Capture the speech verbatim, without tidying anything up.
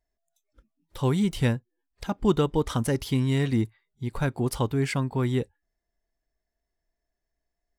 头一天，他不得不躺在田野里一块谷草堆上过夜。